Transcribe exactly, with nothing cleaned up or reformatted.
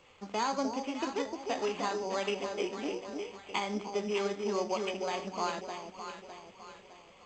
thousands of tickets that we have already this evening, and the viewers who are watching later on.